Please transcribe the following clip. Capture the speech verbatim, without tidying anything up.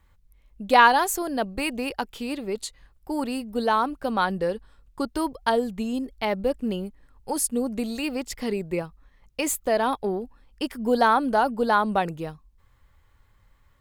ਗਿਆਰਾਂ ਸੌ ਨੱਬੇ ਦੇ ਅਖੀਰ ਵਿੱਚ ਘੁਰੀ ਗੁਲਾਮ ਕਮਾਂਡਰ ਕੁਤੁਬ ਅਲ ਦੀਨ ਐਬਕ ਨੇ ਉਸ ਨੂੰ ਦਿੱਲੀ ਵਿੱਚ ਖ਼ਰੀਦਿਆ, ਇਸ ਤਰ੍ਹਾਂ ਉਹ ਇੱਕ ਗੁਲਾਮ ਦਾ ਗੁਲਾਮ ਬਣ ਗਿਆ।